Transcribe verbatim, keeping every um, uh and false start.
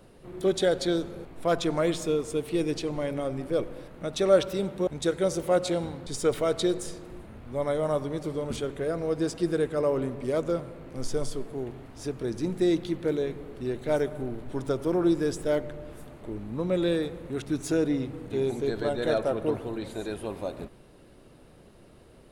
tot ceea ce facem aici să, să fie de cel mai înalt nivel. În același timp, încercăm să facem și să faceți, doamna Ioana Dumitru, domnul Șercăianu, o deschidere ca la Olimpiadă, în sensul cu se prezinte echipele, fiecare cu purtătorului de steag, cu numele, eu știu, țării. Din punct de vedere al protocolului sunt rezolvate.